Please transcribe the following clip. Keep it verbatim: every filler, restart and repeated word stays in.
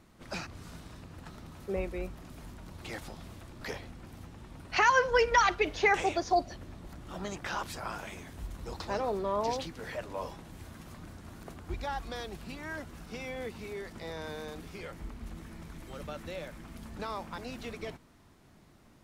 Maybe. Careful. Okay. How have we not been careful hey, this whole time? How many cops are out here? No clue. I don't know. Just keep your head low. We got men here, here, here, and here. What about there? No, I need you to get